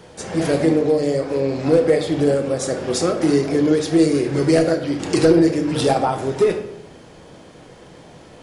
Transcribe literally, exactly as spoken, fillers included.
Il fait que nous avons moins perçu de un virgule cinq pour cent et que nous espérons, nous bien entendu, étant donné que le budget n'a pas voté,